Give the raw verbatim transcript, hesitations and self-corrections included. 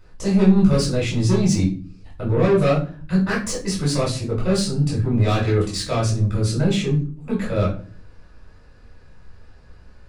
To him, impersonation is easy, and moreover, an actor is precisely the person to whom the idea of disguise and impersonation would occur.